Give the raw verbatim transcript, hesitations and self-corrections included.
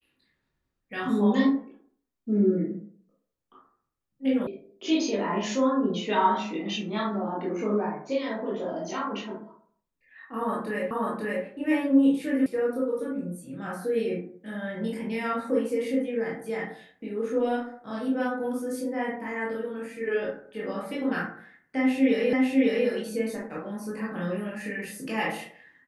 然嗯，那后嗯。那种具体来说，你需要学什么样的，比如说软件或者教程呢？哦，对，哦，对，因为你设计需要做作品集嘛，所以，嗯，你肯定要会一些设计软件。比如说，呃，一般公司现在大家都用的是这个 Figma，但是也有但是也有一些小公司，它可能用的是 Sketch。